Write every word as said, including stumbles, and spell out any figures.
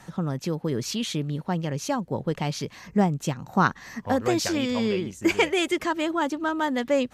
后呢就会有吸食迷幻药的效果，会开始乱讲话。呃，哦、但是对对，这咖啡话就慢慢的被